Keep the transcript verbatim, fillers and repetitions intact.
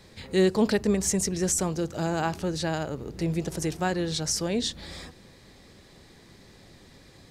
Concretamente, sensibilização, a AFA já tem vindo a fazer várias ações.